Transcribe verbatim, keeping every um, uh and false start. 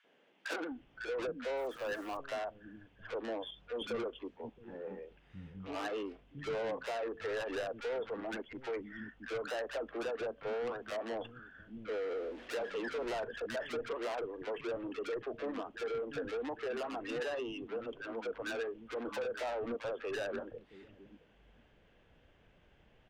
Creo que todos sabemos acá, somos un solo equipo. Eh, no hay yo acá y ustedes allá, todos somos un equipo y creo que a esta altura ya todos estamos, eh, ya se hizo largo, se hizo largo, lógicamente, ya hay Fukuma, pero entendemos que es la manera y bueno, tenemos que poner lo mejor de cada uno para seguir adelante.